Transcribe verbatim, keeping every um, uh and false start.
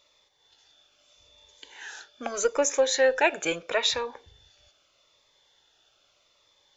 Музыку слушаю, как день прошел.